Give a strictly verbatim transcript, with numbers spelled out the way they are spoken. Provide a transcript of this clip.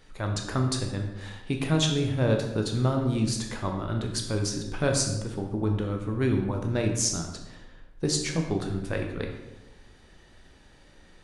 began to come to him, he casually heard that a man used to come and expose his person before the window of a room where the maids sat. This troubled him vaguely.